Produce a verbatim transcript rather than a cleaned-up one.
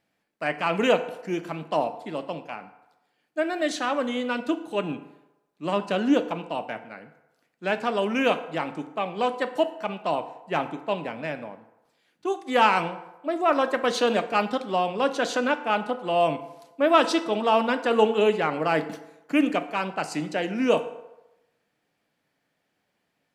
แต่การเลือกคือคำตอบที่เราต้องการดังนั้นในเช้าวันนี้นั้นทุกคนเราจะเลือกคำตอบแบบไหนและถ้าเราเลือกอย่างถูกต้องเราจะพบคำตอบอย่างถูกต้องอย่างแน่นอนทุกอย่างไม่ว่าเราจะเผชิญกับการทดลองเราจะชนะการทดลองไม่ว่าชีวิตของเรานั้นจะลงเอยอย่างไรขึ้นกับการตัดสินใจเลือก